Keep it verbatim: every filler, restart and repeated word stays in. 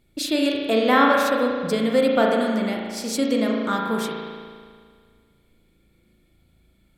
ഒഡീഷയിൽ എല്ലാ വർഷവും ജനുവരി പതിനൊന്നിന് ശിശുദിനം ആഘോഷിക്കുന്നു.